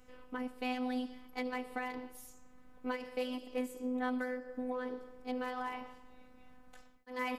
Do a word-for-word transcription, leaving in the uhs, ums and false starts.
my family, and my friends. My faith is number one in my life. When I